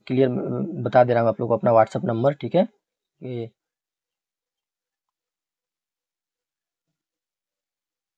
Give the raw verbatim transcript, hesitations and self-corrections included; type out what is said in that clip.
Clear बता दे रहा हूँ आप लोग को अपना व्हाट्सअप नंबर, ठीक है। ये